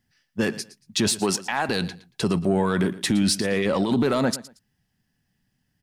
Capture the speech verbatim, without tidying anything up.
that just was added to the board Tuesday, a little bit unexpected.